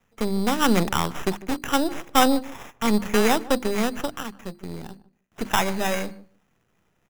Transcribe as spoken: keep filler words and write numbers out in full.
den Namen ausrichten, kommt von Andrea, Fodea zu Atodea. Die Frage sei,